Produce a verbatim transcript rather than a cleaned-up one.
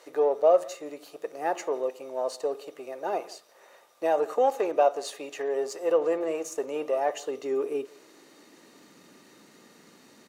to go above two to keep it natural looking while still keeping it nice. Now the cool thing about this feature is it eliminates the need to actually do a